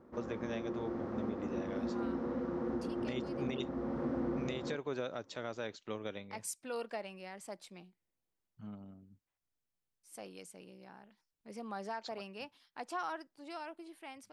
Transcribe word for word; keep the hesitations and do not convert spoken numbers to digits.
बस देखने जाएंगे तो वो घूमने मिल ही जाएगा वैसे। हाँ ठीक है, ने, कोई ने, दिक्कत। नेचर को जा- अच्छा खासा एक्सप्लोर करेंगे। एक्सप्लोर करेंगे यार सच में। हम्म। सही है सही है यार। वैसे मजा करेंगे। अच्छा, और तुझे और कुछ फ्रेंड्स